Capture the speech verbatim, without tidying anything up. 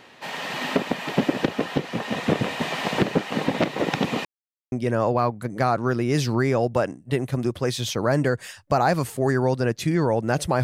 you know, wow, God really is real, but didn't come to a place of surrender. But I have a four-year-old and a two-year-old, and that's my